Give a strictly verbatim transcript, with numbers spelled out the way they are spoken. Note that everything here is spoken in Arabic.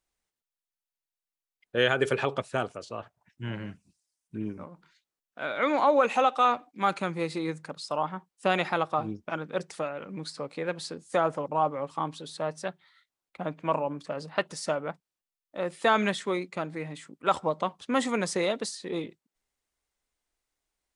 إيه هذه في الحلقة الثالثة صح؟ امم عموما أول حلقة ما كان فيها شيء يذكر الصراحة. ثاني حلقة كانت ارتفع المستوى كذا، بس الثالثة والرابعة والخامسة والسادسة كانت مرة ممتازة، حتى السابعة. الثامنة شوي كان فيها شو لخبطة، بس ما أشوف إنها سيئة، بس